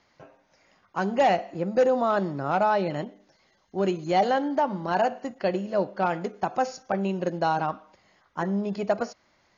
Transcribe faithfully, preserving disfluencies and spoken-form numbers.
அங்க எம்பெருமான் நாராயணன் ஒரு இலந்த மரத்துக்கடியில உட்காந்து தபஸ் பண்ணிட்டு இருந்தாராம். அன்னைக்கு தபஸ்